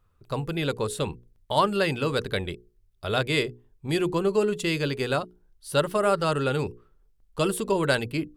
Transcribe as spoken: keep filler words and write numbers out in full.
కంపెనీల కోసం ఆన్లైన్లో వెతకండి, అలాగే మీరు కొనుగోలు చేయగలిగేలా సరఫరాదారులను కలుసుకోవడానికి